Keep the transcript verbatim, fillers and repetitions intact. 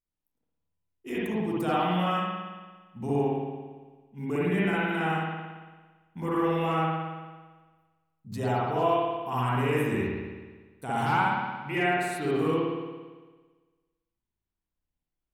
Ịkụpụta nwa bụ mgbe nne na nna mụrụ nwa ji akpọ ọhaneze ka ha bịa soro